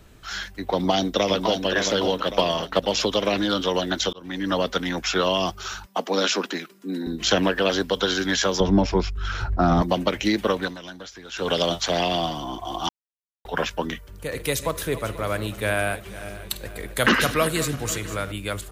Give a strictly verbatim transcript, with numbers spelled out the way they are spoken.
i quan va entrar de cop aquesta aigua cap, a, cap al soterrani, doncs el va enganxar dormint i no va tenir opció a, a poder sortir. Mm, sembla que les hipòtesis inicials dels Mossos eh, van per aquí, però òbviament la investigació haurà d'avançar a, a correspongui. Què, què es pot fer per prevenir que, que, que plogui és impossible, digui els